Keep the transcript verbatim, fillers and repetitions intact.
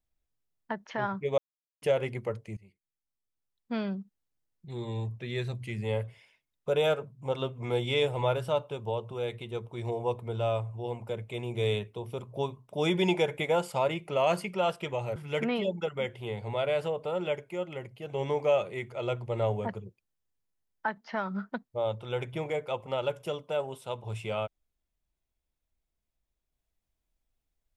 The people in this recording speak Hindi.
अच्छा। उसके बाद चारे की पड़ती थी। हम्म। हम्म तो ये सब चीजें हैं। पर यार मतलब मैं ये हमारे साथ तो बहुत हुआ है कि जब कोई होमवर्क मिला वो हम करके नहीं गए तो फिर को, कोई भी नहीं करके गया, सारी क्लास ही क्लास के बाहर लड़कियां नहीं। अंदर बैठी हैं। हमारे ऐसा होता है ना, लड़के और लड़कियां दोनों का एक अलग बना हुआ है अ- ग्रुप। अच्छा। हाँ तो लड़कियों का एक अपना अलग चलता है, वो सब होशियार।